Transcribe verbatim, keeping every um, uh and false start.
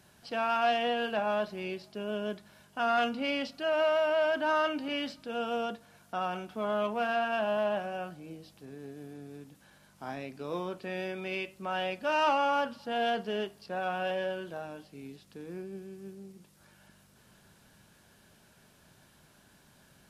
Child as he stood, and he stood, and he stood, and 'twere well he stood. I go to meet my God, said the child as he stood.